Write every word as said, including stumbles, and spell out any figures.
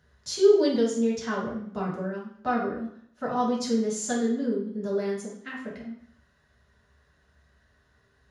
Two windows in your tower, Barbara, Barbara, for all between the sun and moon in the lands of Africa.